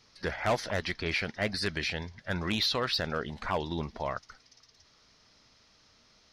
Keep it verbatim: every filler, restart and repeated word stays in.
the Health Education Exhibition and Resource Center in Kowloon Park.